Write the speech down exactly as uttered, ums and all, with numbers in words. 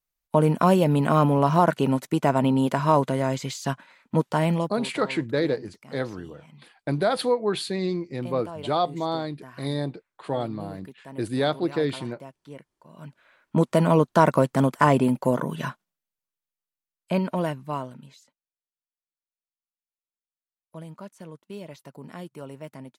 Olin aiemmin aamulla harkinnut pitäväni niitä hautajaisissa, mutta en lopulta. Unstructured data is everywhere. And that's what we're seeing in both JobMind and CronMind is the application. Mutta en ollut tarkoittanut äidin koruja. En ole valmis. Olin katsellut vierestä, kun äiti oli vetänyt